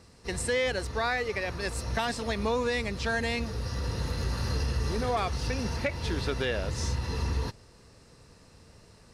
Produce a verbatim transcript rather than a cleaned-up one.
You can see it, it's bright, you can, it's constantly moving and churning. You know, I've seen pictures of this.